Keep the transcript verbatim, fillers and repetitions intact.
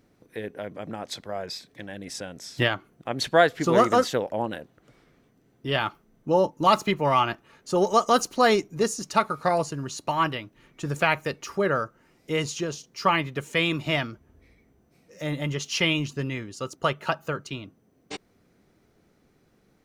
it, I, I'm not surprised in any sense. Yeah. I'm surprised people so are let, even still on it. Yeah. Well, lots of people are on it. So let, let's play. This is Tucker Carlson responding to the fact that Twitter is just trying to defame him and, and just change the news. Let's play cut thirteen.